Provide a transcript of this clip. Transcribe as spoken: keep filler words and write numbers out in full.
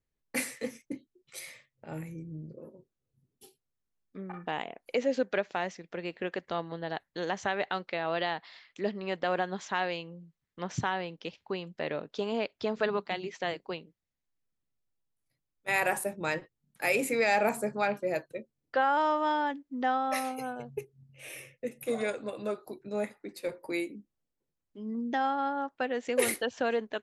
Ay, no. Mm, Vaya, esa es súper fácil porque creo que todo el mundo la, la sabe, aunque ahora los niños de ahora no saben, no saben qué es Queen, pero ¿quién es, quién fue el vocalista de Queen? Me agarraste mal. Ahí sí me agarraste mal, fíjate. ¿Cómo no? Es que yo no, no, cu- no escucho Queen. No, pero sí es un tesoro